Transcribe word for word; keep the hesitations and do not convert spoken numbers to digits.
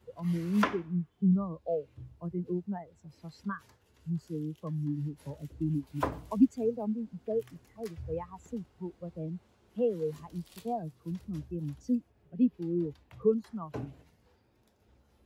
og månesolen hundrede år, og den åbner altså så snart museet får mulighed for at genåbne. Og vi talte om det i dag i Kreds, hvor jeg har set på, hvordan havet har inspireret kunstnere gennem tid, og det er både kunstnere,